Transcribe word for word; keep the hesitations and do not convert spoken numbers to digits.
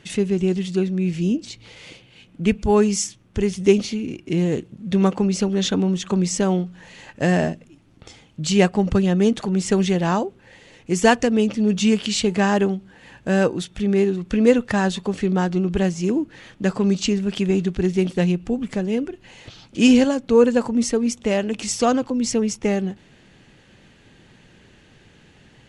de fevereiro de dois mil e vinte. Depois, presidente eh, de uma comissão que nós chamamos de comissão eh, de acompanhamento, comissão geral, exatamente no dia que chegaram uh, os primeiros, o primeiro caso confirmado no Brasil, da comitiva que veio do presidente da República, lembra? E relatora da comissão externa, que só na comissão externa